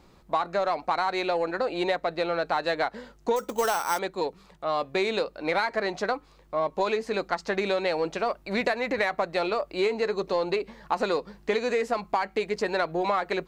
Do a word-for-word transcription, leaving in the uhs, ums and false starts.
భార్గవరావు పరారీలో ఉండడం, ఈ నేపథ్యంలోనే తాజాగా కోర్టు కూడా ఆమెకు బెయిల్ నిరాకరించడం, పోలీసులు కస్టడీలోనే ఉంచడం, వీటన్నిటి నేపథ్యంలో ఏం జరుగుతోంది, అసలు తెలుగుదేశం పార్టీకి చెందిన భూమా అఖిల